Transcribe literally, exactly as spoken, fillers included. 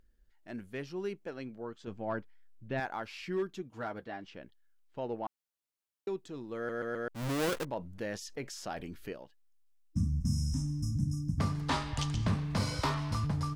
and visually appealing works of art that are sure to grab attention. Follow on to learn more about this exciting field.